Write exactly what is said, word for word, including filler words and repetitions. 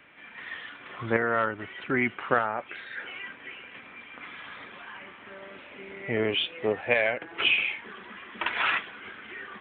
There are the three props. Here's the hatch.